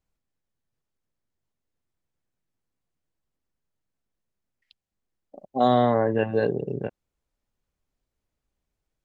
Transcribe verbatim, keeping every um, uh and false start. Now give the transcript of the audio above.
Ah, ya, ya, ya.